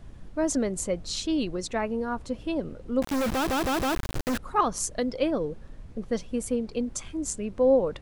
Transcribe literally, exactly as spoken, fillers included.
Rosamond said she was dragging after him, looking above and cross and ill, and that he seemed intensely bored.